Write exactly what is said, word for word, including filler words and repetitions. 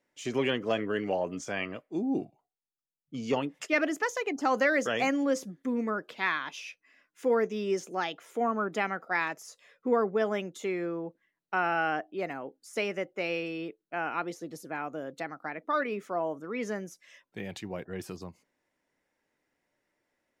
She's looking at Glenn Greenwald and saying, ooh, yoink. Yeah, but as best I can tell, there is right? endless boomer cash for these, like, former Democrats who are willing to, uh, you know, say that they uh, obviously disavow the Democratic Party for all of the reasons. The anti-white racism.